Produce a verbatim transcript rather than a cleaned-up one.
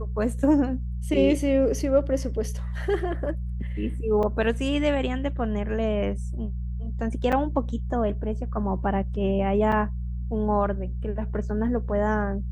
supuesto. Sí, sí, sí, sí hubo presupuesto. Sí, sí hubo, pero sí deberían de ponerles un- tan siquiera un poquito el precio como para que haya un orden, que las personas lo puedan